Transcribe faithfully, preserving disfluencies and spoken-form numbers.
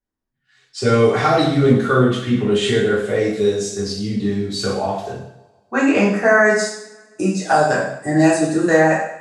So, how do you encourage people to share their faith as, as you do so often? We encourage each other. And as we do that,